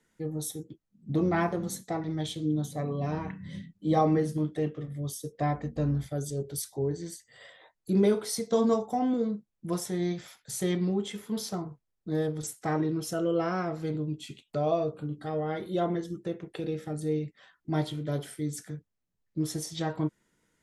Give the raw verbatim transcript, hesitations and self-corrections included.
Porque você, do nada, você está ali mexendo no celular e ao mesmo tempo você está tentando fazer outras coisas e meio que se tornou comum você f- ser multifunção, né? Você está ali no celular vendo um TikTok, um Kawaii e ao mesmo tempo querer fazer uma atividade física. Não sei se já aconteceu.